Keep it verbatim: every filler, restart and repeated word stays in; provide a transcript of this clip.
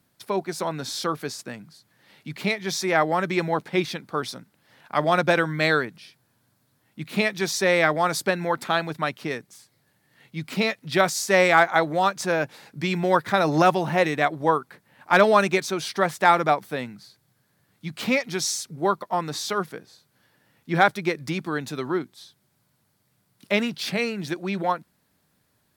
focus on the surface things. You can't just say, I want to be a more patient person. I want a better marriage. You can't just say, I want to spend more time with my kids. You can't just say, I, I want to be more kind of level-headed at work. I don't want to get so stressed out about things. You can't just work on the surface. You have to get deeper into the roots. Any change that we want